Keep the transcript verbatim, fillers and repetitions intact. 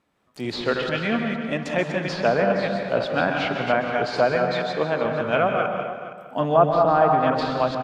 the search menu and type in settings, S match, should come back to the settings. Just go ahead and open that up. On the left side, you want to select